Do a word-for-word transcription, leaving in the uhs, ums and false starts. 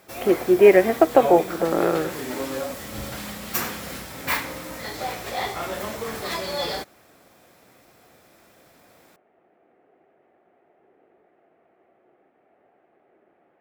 이렇게 디디를 했었던 거구나.